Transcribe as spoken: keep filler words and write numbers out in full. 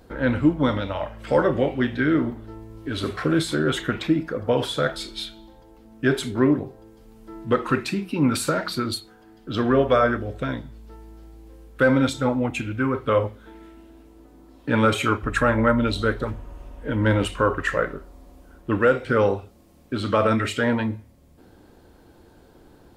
and who women are. Part of what we do is a pretty serious critique of both sexes. It's brutal, but critiquing the sexes is a real valuable thing. Feminists don't want you to do it though, unless you're portraying women as victim and men as perpetrator. The red pill is about understanding